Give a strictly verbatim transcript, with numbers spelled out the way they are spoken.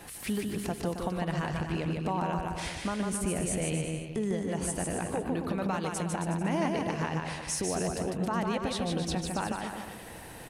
fly, för att då kommer det här problemet bara att manifestera sig i nästa relation. Du kommer bara liksom vara med i det här såret, och varje person du träffar